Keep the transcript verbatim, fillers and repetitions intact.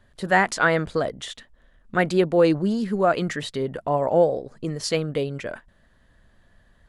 To that I am pledged. My dear boy, we who are interested are all in the same danger.